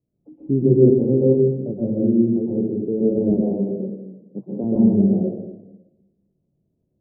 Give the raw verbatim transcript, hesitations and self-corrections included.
He was a pillar of the new type of